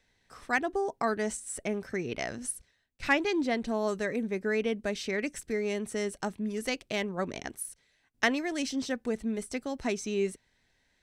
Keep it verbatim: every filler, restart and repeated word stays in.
Credible artists and creatives. Kind and gentle, they're invigorated by shared experiences of music and romance. Any relationship with mystical Pisces